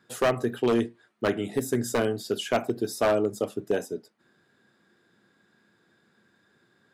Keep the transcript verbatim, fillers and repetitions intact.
frantically, making hissing sounds that shattered the silence of the desert.